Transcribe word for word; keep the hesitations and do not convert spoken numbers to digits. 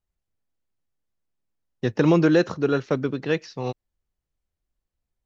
Il y a tellement de lettres de l'alphabet grec qui sont